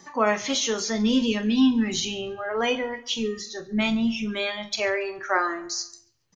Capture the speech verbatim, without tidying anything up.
Square officials in Idi Amin regime were later accused of many humanitarian crimes.